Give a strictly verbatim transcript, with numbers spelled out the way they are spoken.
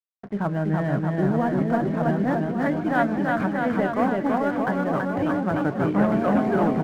가면은 오후 한 시까지 가면은 한 시간 각질되고 아니면 업데이트만 너무